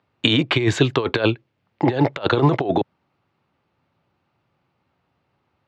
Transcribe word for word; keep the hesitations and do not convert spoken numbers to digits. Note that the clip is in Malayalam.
ഈ കേസിൽ തോറ്റാൽ ഞാൻ തകർന്നു പോകും.